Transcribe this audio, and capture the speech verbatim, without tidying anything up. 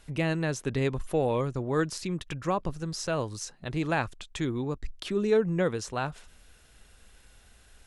Again, as the day before, the words seemed to drop of themselves, and he laughed, too, a peculiar, nervous laugh.